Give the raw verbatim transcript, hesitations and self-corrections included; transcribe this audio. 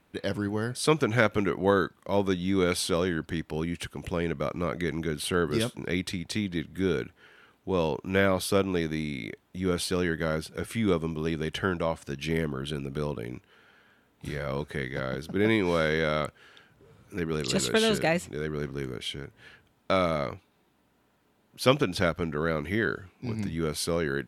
everywhere. Something happened at work. All the U S cellular people used to complain about not getting good service, yep. and A T T did good. Well, now suddenly the U S cellular guys, a few of them believe they turned off the jammers in the building. Yeah, okay, guys. But anyway, uh, they really believe Just that shit. Just for those guys. Yeah, they really believe that shit. Uh, something's happened around here with mm-hmm. the U S cellular. It,